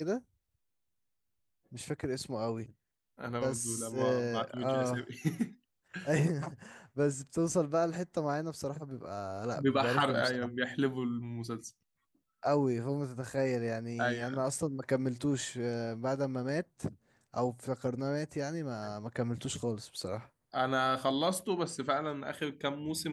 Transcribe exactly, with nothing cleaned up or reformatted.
كده، مش فاكر اسمه قوي. انا برضه لا، بس ما اه, بعتمدش آه. اسامي. ايوه. بس بتوصل بقى لحتة معينة بصراحة، بيبقى لا بيبقى بيبقى حرق، رخم ايوه بصراحة بيحلبوا المسلسل. قوي فوق ما تتخيل. يعني ايوه. انا اصلا ما كملتوش آه، بعد ما مات، او افتكرناه مات يعني، ما ما كملتوش خالص بصراحة. انا خلصته بس فعلا اخر كام موسم